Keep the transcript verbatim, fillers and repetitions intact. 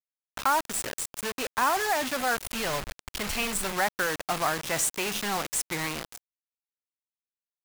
hypothesis that the outer edge of our field contains the record of our gestational experience.